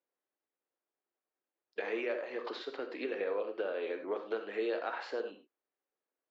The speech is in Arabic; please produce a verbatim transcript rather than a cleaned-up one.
ده هي هي قصتها تقيلة، هي واخدة يعني واخدة إن هي أحسن